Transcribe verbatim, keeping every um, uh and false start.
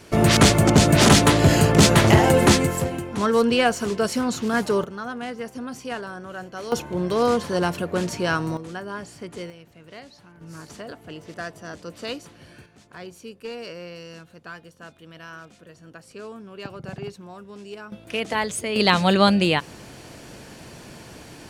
Molt bon dia, salutacions, una jornada més. Ja estem així a la noranta-dos punt dos de la freqüència modulada setze de febrer. Sant Marcel, felicitats a tots ells. Així que eh, hem fet aquesta primera presentació. Núria Gotarris, molt bon dia. Què tal, Seila? Molt bon dia.